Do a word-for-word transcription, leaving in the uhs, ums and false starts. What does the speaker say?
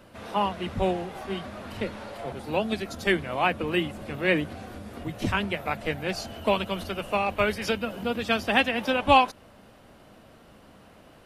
Hartlepool free kick. So as long as it's two nil, I believe we can really, we can get back in this. Corner comes to the far post. It's another chance to head it into the box.